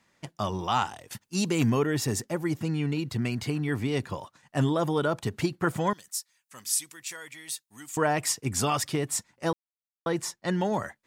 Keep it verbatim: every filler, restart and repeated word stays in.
alive. eBay Motors has everything you need to maintain your vehicle and level it up to peak performance. From superchargers, roof racks, exhaust kits, L E D lights, and more.